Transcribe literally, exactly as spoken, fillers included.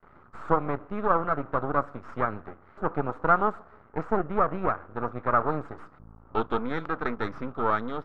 sometido a una dictadura asfixiante. Lo que mostramos es el día a día de los nicaragüenses. Otoniel, de treinta y cinco años,